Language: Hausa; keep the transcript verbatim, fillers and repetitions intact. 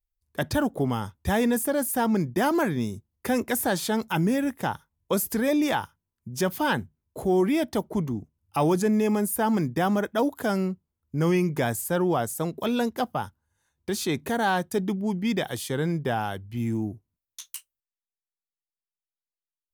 Qatar kuma ta yi nasarar samun damar ne kan ƙasashen Amerika, Australia, Japan, Koriya ta Kudu a wajen neman samun damar ɗaukan nauyin gasar wasan ƙwallon ƙafa ta shekara ta dubu biyu da ashirin da biyu.